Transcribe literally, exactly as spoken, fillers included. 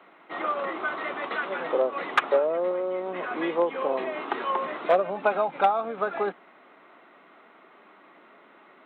Tração e voltamos. Agora vamos pegar o carro e vai com esse